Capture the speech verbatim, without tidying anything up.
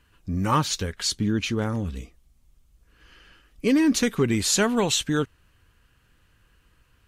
Gnostic spirituality. In antiquity, several spiritual